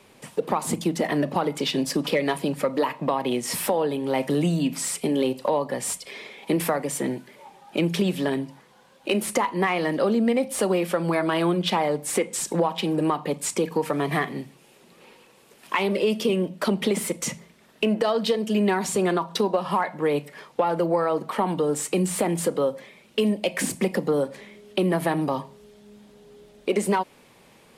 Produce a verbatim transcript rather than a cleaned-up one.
The prosecutor and the politicians who care nothing for black bodies falling like leaves in late August, in Ferguson, in Cleveland, in Staten Island, only minutes away from where my own child sits watching the Muppets take over Manhattan. I am aching complicit, indulgently nursing an October heartbreak while the world crumbles insensible, inexplicable in November. It is now